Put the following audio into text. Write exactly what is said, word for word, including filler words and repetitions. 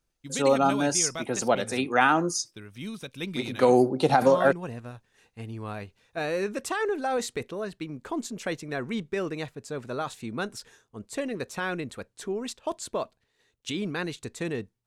zilling on this because what? It's eight rounds. The reviews that linger, we could go. We could have a whatever. Anyway, uh, the town of Lower Spittle has been concentrating their rebuilding efforts over the last few months on turning the town into a tourist hotspot. Jean managed to turn her